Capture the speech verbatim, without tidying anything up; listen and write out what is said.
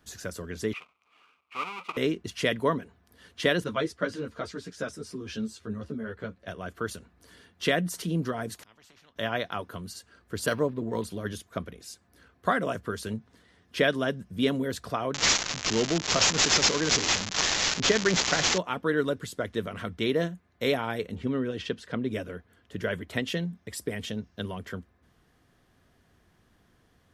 Success Organization. Joining me today is Chad Gorman. Chad is the Vice President of Customer Success and Solutions for North America at LivePerson. Chad's team drives conversational A I outcomes for several of the world's largest companies. Prior to LivePerson, Chad led VMware's cloud global customer success organization, and Chad brings practical operator-led perspective on how data, A I, and human relationships come together to drive retention, expansion, and long-term